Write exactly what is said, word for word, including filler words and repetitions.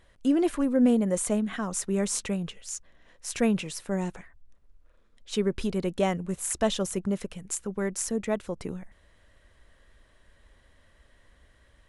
Even if we remain in the same house, we are strangers, strangers forever." She repeated again with special significance the words so dreadful to her.